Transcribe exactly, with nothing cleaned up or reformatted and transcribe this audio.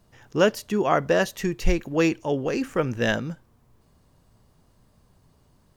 Let's do our best to take weight away from them